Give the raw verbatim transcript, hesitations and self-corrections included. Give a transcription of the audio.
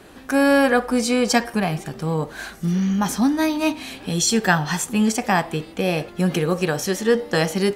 ひゃくろくじゅう弱ぐらいだと、うん、まあそんなにね、いっしゅうかんファスティングしたからって言って、よんキロごキロスルスルっと痩せるっ